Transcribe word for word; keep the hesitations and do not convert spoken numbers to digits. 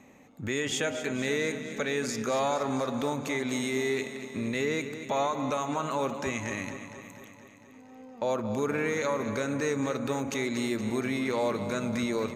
बेशक नेक परहेज़गार मर्दों के लिए नेक पाक दामन औरतें हैं, और बुरे और गंदे मर्दों के लिए बुरी और गंदी औरतें।